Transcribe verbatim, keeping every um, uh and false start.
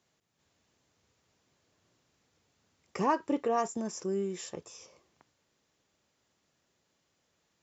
как прекрасно слышать